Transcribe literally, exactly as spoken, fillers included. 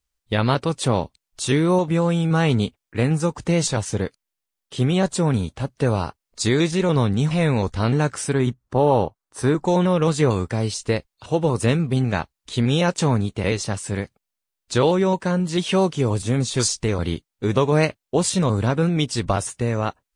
大和町、中央病院前に連続停車する。君谷町に至っては、十字路のに辺を短絡する一方、通行の路地を迂回して、ほぼ全便が君谷町に停車する。常用漢字表記を遵守しており、宇土越、忍野裏分道バス停は、